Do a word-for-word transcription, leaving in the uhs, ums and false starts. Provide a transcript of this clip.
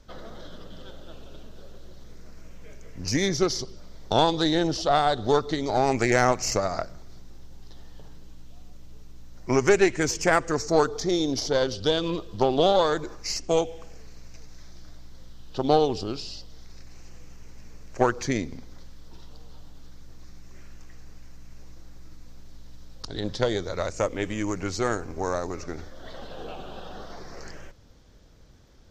Jesus on the inside, working on the outside. Leviticus chapter fourteen says, "Then the Lord spoke to Moses," fourteen. I didn't tell you that. I thought maybe you would discern where I was going to.